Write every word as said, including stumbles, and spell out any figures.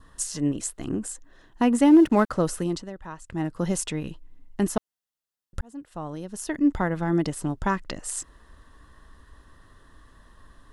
in these things, I examined more closely into their past medical history and saw the present folly of a certain part of our medicinal practice.